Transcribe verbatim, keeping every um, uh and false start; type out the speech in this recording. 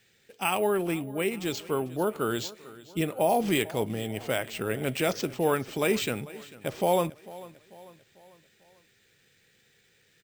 Hourly wages for workers in all vehicle manufacturing, adjusted for inflation, have fallen